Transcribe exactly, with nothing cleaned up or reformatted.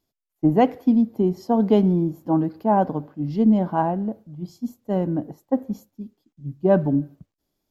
Ces activités s'organisent dans le cadre plus général du système statistique du Gabon.